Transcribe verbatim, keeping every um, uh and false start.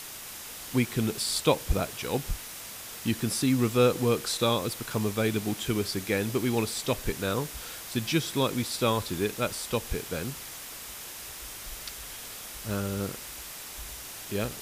we can stop that job. You can see revert work start has become available to us again, but we want to stop it now. So just like we started it, let's stop it then. Uh, yeah,